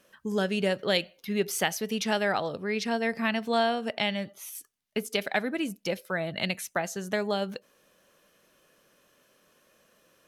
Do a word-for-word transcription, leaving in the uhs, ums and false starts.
lovey-dovey, like to be obsessed with each other, all over each other kind of love. And it's it's different. Everybody's different and expresses their love